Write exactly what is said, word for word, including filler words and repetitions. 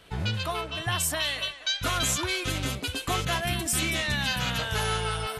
con clase, con swing, con cadencia.